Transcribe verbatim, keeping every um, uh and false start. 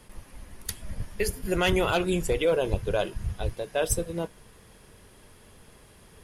Es de tamaño algo inferior al natural, al tratarse de una